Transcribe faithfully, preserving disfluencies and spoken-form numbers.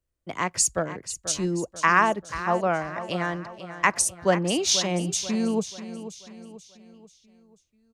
expert, expert to expert, add to color, add color and, and explanation, explanation to